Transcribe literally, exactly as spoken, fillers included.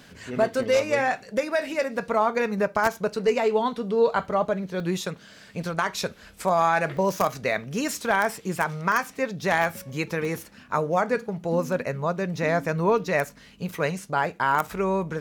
But today, uh, they were here in the program in the past, but today I want to do a proper introduction introduction for both of them. Guy Strass is a master jazz guitarist, awarded composer, and modern jazz and world jazz influenced by Afro